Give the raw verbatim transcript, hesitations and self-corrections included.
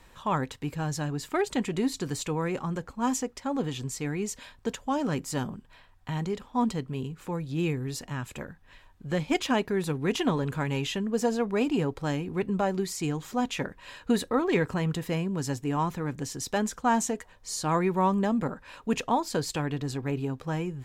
part because I was first introduced to the story on the classic television series The Twilight Zone, and it haunted me for years after. The Hitchhiker's original incarnation was as a radio play written by Lucille Fletcher, whose earlier claim to fame was as the author of the suspense classic Sorry Wrong Number, which also started as a radio play